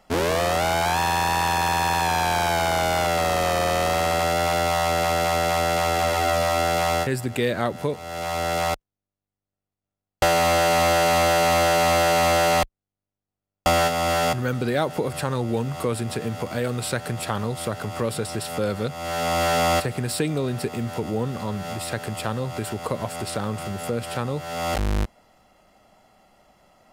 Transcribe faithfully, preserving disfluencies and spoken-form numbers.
Here's the gate output. Remember, the output of channel one goes into input A on the second channel, so I can process this further. Taking a signal into input one on the second channel, this will cut off the sound from the first channel.